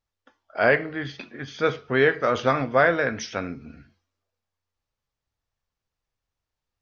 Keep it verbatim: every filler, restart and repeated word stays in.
Eigentlich ist das Projekt aus Langeweile entstanden.